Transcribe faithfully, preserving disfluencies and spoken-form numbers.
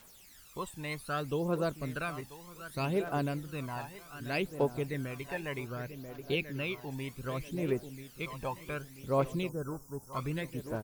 ਉਸ ਨੇ ਸਾਲ ਦੋ ਹਜ਼ਾਰ ਪੰਦਰਾਂ ਵਿੱਚ ਸਾਹਿਲ ਆਨੰਦ ਦੇ ਨਾਲ ਲਾਈਫ ਓਕੇ ਦੇ ਮੈਡੀਕਲ ਲੜੀਵਾਰ ਇੱਕ ਨਈ ਉਮੀਦ ਰੋਸ਼ਨੀ ਵਿੱਚ ਇੱਕ ਡਾਕਟਰ ਰੋਸ਼ਨੀ ਦੇ ਰੂਪ ਵਿੱਚ ਅਭਿਨੈ ਕੀਤਾ।